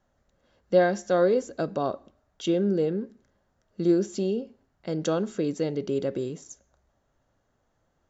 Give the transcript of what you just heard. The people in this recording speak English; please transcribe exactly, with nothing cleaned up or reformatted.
There Are stories about Jim Lim Liu Si and John Fraser in The Database